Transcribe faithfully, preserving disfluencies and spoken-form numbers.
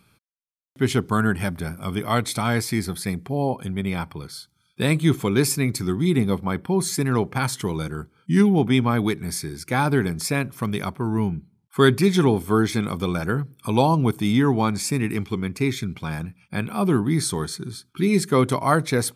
Bishop Bernard Hebda of the Archdiocese of Saint Paul in Minneapolis. Thank you for listening to the reading of my post-synodal pastoral letter, You Will Be My Witnesses, gathered and sent from the upper room. For a digital version of the letter, along with the Year One Synod Implementation Plan and other resources, please go to arches